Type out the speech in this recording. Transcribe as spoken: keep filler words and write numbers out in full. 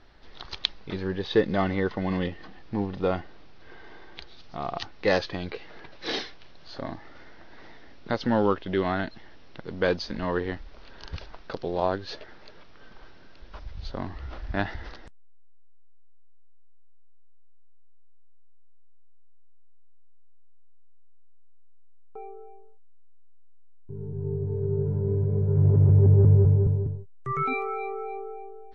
These were just sitting down here from when we moved the uh, gas tank. So, got some more work to do on it. Got the bed sitting over here. A couple logs. So, yeah.